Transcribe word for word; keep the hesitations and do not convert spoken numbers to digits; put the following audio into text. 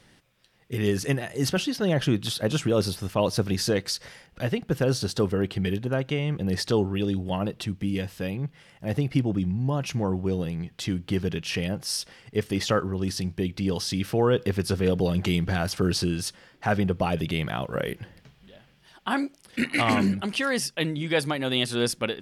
It is, and especially something actually just I just realized this with Fallout seventy-six. I think Bethesda is still very committed to that game, and they still really want it to be a thing. And I think people will be much more willing to give it a chance if they start releasing big D L C for it, if it's available on Game Pass versus having to buy the game outright. Yeah, I'm um, I'm curious, and you guys might know the answer to this, but it,